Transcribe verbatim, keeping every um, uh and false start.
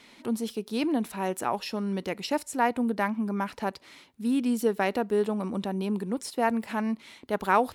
und sich gegebenenfalls auch schon mit der Geschäftsleitung Gedanken gemacht hat, wie diese Weiterbildung im Unternehmen genutzt werden kann, der braucht